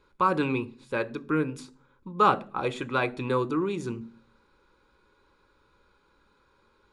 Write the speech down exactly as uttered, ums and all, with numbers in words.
"Pardon me," said the prince, "but I should like to know the reason."